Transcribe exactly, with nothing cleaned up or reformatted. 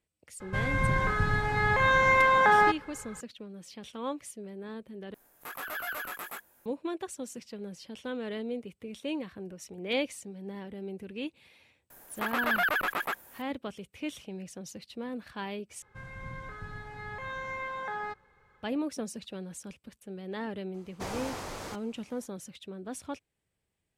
гэсэн байна. За. Их хүс сонсогч манаас шалом гэсэн байна. Танд мөнх мандах сонсогч манаас шалом орой минь итгэлийн ахан дүүс минь ээ гэсэн байна. Орой минь төргий. За. Хайр бол итгэл хэмээх сонсогч маань хай гэсэн. Баямог сонсогч манаас холбогдсон байна. Орой минь дэхүү. Аван чулуун сонсогч маань бас хол